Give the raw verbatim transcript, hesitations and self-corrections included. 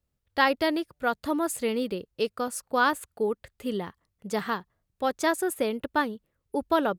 Titanic ପ୍ରଥମ ଶ୍ରେଣୀରେ ଏକ ସ୍କ୍ୱାସ୍ କୋର୍ଟ ଥିଲା, ଯାହା ପଚାଶ ସେଣ୍ଟ ପାଇଁ ଉପଲବ୍ଧ ।